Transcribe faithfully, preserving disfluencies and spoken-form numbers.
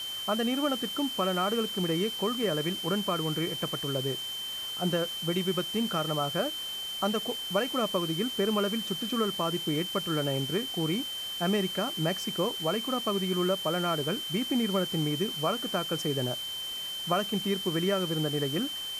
அந்த நிறுவனத்திற்கும் பல நாடுகளுக்கும் இடையே கொள்கை அளவில் உடன்பாடு ஒன்று எட்டப்பட்டுள்ளது. அந்த வெடி விபத்தின் காரணமாக அந்த வளைகுடா பகுதியில் பெருமளவில் சுற்றுச்சூழல் பாதிப்பு ஏற்பட்டுள்ளன என்று கூறி அமெரிக்கா, மெக்சிகோ, வளைகுடா பகுதியில் உள்ள பல நாடுகள் பிபி நிறுவனத்தின் மீது வழக்கு தாக்கல் செய்தன. வழக்கின் தீர்ப்பு வெளியாகவிருந்த நிலையில்